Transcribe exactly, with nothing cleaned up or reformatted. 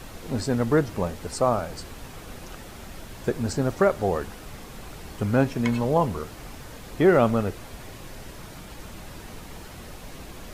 thickness in a bridge blank, the size, thickness in a fretboard, dimensioning the lumber. Here I'm going to